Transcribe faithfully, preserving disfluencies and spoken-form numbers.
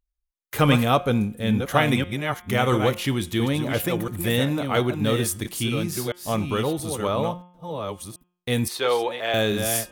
coming up and, and trying to gather what she was doing, I think then I would notice the keys on brittles as well. And so as